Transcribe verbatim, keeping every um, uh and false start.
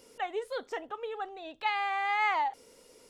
ในที่สุดฉันก็มีวันนี้แก